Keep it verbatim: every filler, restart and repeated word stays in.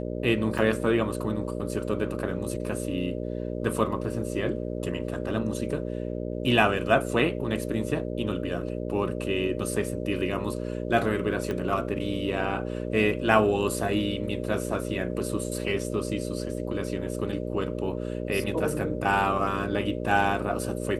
Eh, nunca había estado, digamos, como en un concierto donde tocaran música así de forma presencial, que me encanta la música. Y la verdad fue una experiencia inolvidable, porque, no sé, sentir, digamos, la reverberación de la batería, eh, la voz ahí mientras hacían pues sus gestos y sus gesticulaciones con el cuerpo, eh, mientras cantaban, la guitarra, o sea, fue